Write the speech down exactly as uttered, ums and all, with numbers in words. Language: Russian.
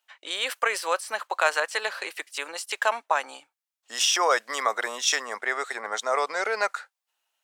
и в производственных показателях эффективности компании. Еще одним ограничением при выходе на международный рынок